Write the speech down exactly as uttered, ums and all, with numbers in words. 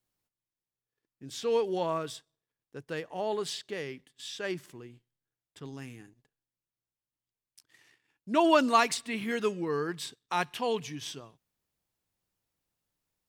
And so it was that they all escaped safely to land. No one likes to hear the words, "I told you so."